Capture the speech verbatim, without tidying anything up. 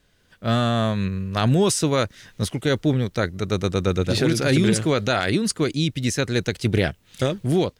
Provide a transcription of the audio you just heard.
Амосова, насколько я помню, так, да-да-да-да-да, улица Аюнского, да, Аюнского и пятьдесят лет октября. А? Вот.